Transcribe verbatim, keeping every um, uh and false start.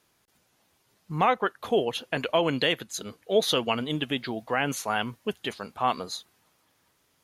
Margaret Court and Owen Davidson also won an individual Grand Slam with different partners.